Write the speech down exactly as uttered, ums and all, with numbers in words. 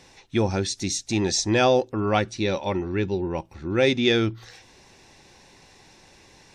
Your host is Tina Snell, right here on Rebel Rock Radio.